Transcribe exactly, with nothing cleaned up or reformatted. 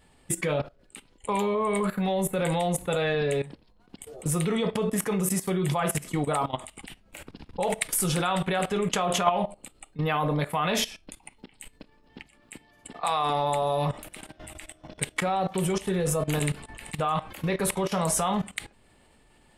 Иска. Ох, монстър е, монстър е. За другия път искам да си свалил двайсет килограма. Оп, съжалявам, приятелю, чао, чао. Няма да ме хванеш. А... Така, този още ли е зад мен? Да, нека скоча насам.